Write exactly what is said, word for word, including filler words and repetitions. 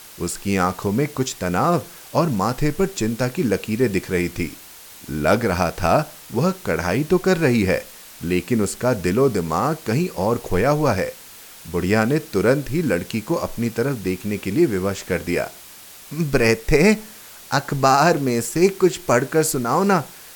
उसकी आंखों में कुछ तनाव और माथे पर चिंता की लकीरें दिख रही थी। लग रहा था वह कढ़ाई तो कर रही है, लेकिन उसका दिलो दिमाग कहीं और खोया हुआ है। बुढ़िया ने तुरंत ही लड़की को अपनी तरफ देखने के लिए विवश कर दिया। ब्रेथे, अखबार में से कुछ पढ़कर सुनाओ ना,